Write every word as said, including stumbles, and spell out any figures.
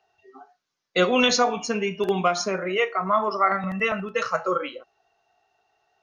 Egun ezagutzen ditugun baserriek hamabosgarren mendean dute jatorria.